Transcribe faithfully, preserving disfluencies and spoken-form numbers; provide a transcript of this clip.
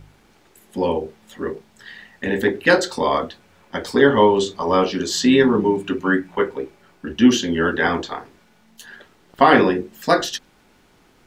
flow through. And if it gets clogged, a clear hose allows you to see and remove debris quickly, reducing your downtime. Finally, flex